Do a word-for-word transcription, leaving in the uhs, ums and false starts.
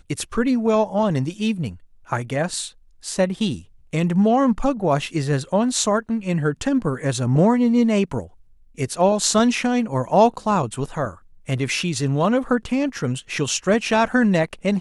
"It's pretty well on in the evening, I guess," said he, "and Marm Pugwash is as unsartain in her temper as a mornin' in April. It's all sunshine or all clouds with her, and if she's in one of her tantrums she'll stretch out her neck and